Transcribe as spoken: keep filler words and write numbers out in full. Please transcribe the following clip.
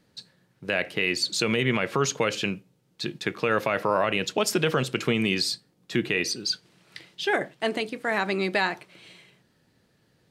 that case. So maybe my first question to, to clarify for our audience, what's the difference between these two cases? Sure, and thank you for having me back.